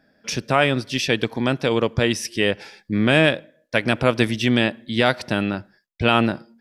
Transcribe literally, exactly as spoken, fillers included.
Czytając dzisiaj dokumenty europejskie, my tak naprawdę widzimy, jak ten plan